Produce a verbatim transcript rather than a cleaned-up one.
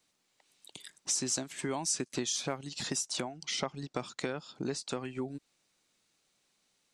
Ses influences étaient Charlie Christian, Charlie Parker, Lester Young.